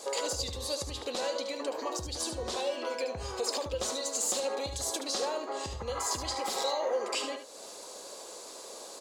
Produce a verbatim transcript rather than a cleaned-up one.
Christi, du sollst mich beleidigen, doch machst mich zum Heiligen. Was kommt als nächstes her? Betest du mich an? Nennst du mich eine Frau und knick